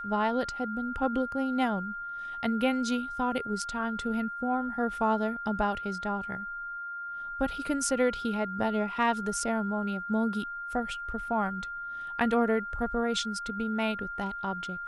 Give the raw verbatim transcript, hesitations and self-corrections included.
Violet had been publicly known, and Genji thought it was time to inform her father about his daughter. But he considered he had better have the ceremony of Mogi first performed, and ordered preparations to be made with that object.